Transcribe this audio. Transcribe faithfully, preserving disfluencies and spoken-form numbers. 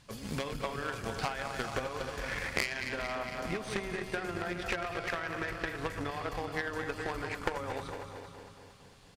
boat owners will tie up their boat. And uh, you'll see they've done a nice job of trying to make things look nautical here with the Flemish coils.